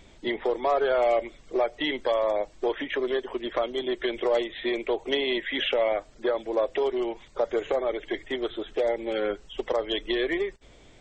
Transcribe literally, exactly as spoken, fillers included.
informarea la timp a oficiului medicul de familie pentru a-i se întocmi fișa de ambulatoriu ca persoana respectivă să stea în supraveghere.